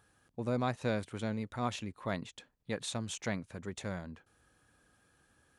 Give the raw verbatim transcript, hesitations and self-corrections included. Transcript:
Although my thirst was only partially quenched, yet some strength had returned.